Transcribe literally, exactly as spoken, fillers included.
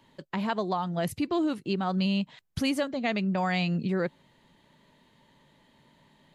I have a long list. People who've emailed me, please don't think I'm ignoring your